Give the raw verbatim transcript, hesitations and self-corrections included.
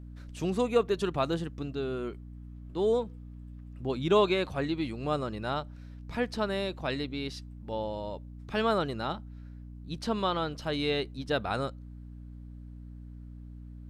중소기업 대출을 받으실 분들도 뭐 일억에 관리비 육만 원이나 팔천에 관리비 뭐 팔만 원이나 이천만 원 차이에 이자 만원